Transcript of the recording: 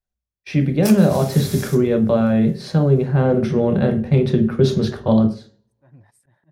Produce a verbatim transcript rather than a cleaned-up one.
She began her artistic career by selling hand-drawn and painted Christmas cards.